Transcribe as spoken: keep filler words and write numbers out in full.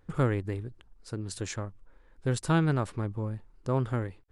"Hurry, David," said Mister Sharp. "There's time enough, my boy. Don't hurry."